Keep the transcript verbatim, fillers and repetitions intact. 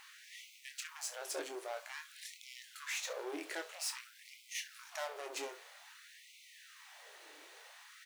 będzie zwracać uwagę kościoły i kaplice. Tam będzie